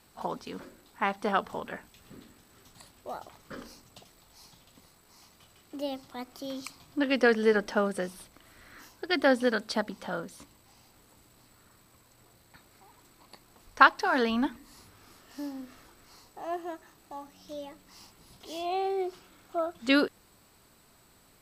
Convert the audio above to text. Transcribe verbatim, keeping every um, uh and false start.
hold you. I have to help hold her. Whoa. They're putty. Look at those little toeses. Look at those little chubby toes. Talk to her, Lena. Uh-huh. Oh, here. Yeah. Do